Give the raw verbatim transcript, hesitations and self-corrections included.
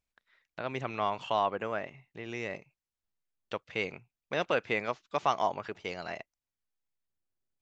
แล้วก็มีทำนองคลอไปด้วยเรื่อยๆจบเพลงไม่ต้องเปิดเพลงก็ก็ฟังออกมันคือเพลงอะไรอะ